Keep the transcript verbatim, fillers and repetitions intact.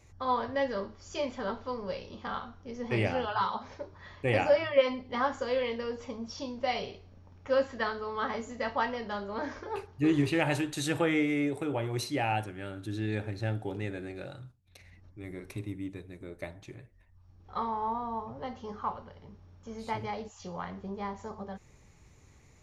哦，那种现场的氛围哈，就是很对呀，热闹，对那所呀。有人，然后所有人都沉浸在歌词当中吗？还是在欢乐当中？就有些人还是就是会会玩游戏啊，怎么样？就是很像国内的那个那个 K T V 的那个感觉。哦，那挺好的，就是大是，家一起玩，增加生活的。